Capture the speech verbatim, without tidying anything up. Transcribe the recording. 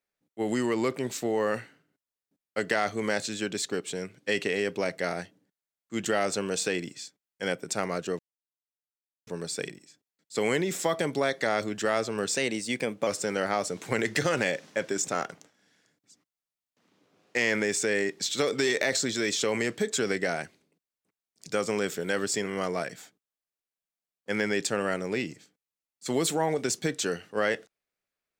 Well, we were looking for a guy who matches your description, a k a a black guy, who drives a Mercedes. And at the time, I drove a Mercedes. So any fucking black guy who drives a Mercedes, you can bust in their house and point a gun at at this time. And they say, so they actually they show me a picture of the guy. He doesn't live here, never seen him in my life. And then they turn around and leave. So what's wrong with this picture, right?